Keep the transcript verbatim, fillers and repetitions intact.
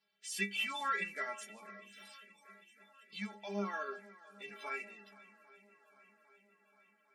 secure in God's love, you are invited.